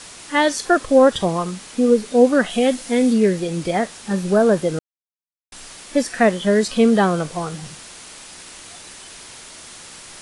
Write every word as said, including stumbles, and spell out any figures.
As for poor Tom, he was over head and ears in debt as well as in life. His creditors came down upon him.